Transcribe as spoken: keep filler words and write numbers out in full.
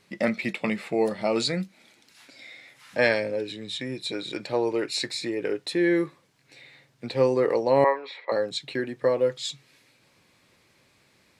M P twenty-four housing. And as you can see, it says Intel Alert sixty-eight oh two, Intel Alert alarms, fire and security products.